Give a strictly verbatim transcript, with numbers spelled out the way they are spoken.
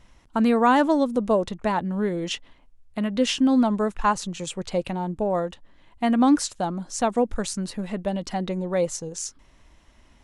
On the arrival of the boat at Baton Rouge, an additional number of passengers were taken on board, and amongst them several persons who had been attending the races.